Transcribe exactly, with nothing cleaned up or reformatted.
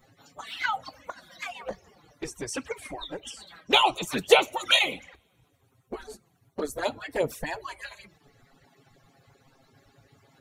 Wow! Is this a performance? No, this is just for me! Was, was that like a Family Guy